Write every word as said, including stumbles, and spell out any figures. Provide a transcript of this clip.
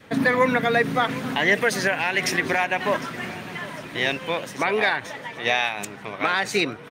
Master Worm, naka-live pa. Ayan po si Sir Alex Librada po. Ayan po. Si Mangga. Ayan. Maasim.